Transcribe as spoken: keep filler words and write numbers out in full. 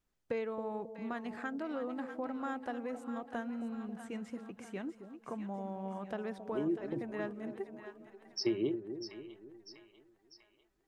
pero manejándolo de una forma tal vez no tan ciencia ficción como tal vez pueda ser generalmente. Sí,